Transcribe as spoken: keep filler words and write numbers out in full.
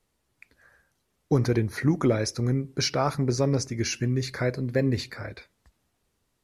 Unter den Flugleistungen bestachen besonders die Geschwindigkeit und Wendigkeit.